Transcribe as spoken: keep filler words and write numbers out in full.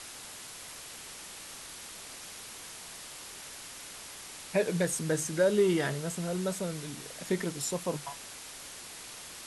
هل- بس بس ده ليه يعني؟ مثلا هل مثلا ال- فكرة السفر مع